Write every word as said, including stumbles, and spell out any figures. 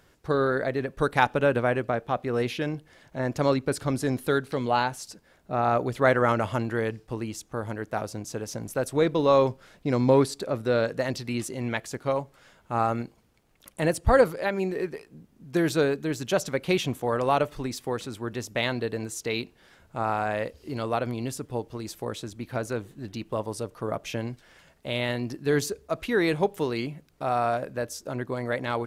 per, I did it per capita divided by population, and Tamaulipas comes in third from last uh, with right around one hundred police per one hundred thousand citizens. That's way below, you know, most of the, the entities in Mexico. Um, and it's part of, I mean, it, there's a, there's a justification for it. A lot of police forces were disbanded in the state, uh, you know, a lot of municipal police forces because of the deep levels of corruption. And there's a period, hopefully, uh, that's undergoing right now,